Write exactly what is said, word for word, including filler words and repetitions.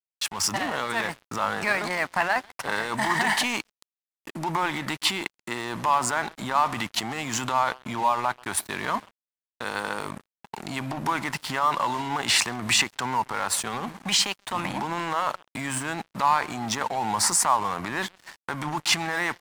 çalışması değil evet, mi? Öyle zannediyorum. Gölge yaparak. Ee, buradaki bu bölgedeki e, bazen yağ birikimi yüzü daha yuvarlak gösteriyor. Ee, bu bölgedeki yağın alınma işlemi bişektomi operasyonu. Bişektomi. Bununla yüzün daha ince olması sağlanabilir. Ve bu kimlere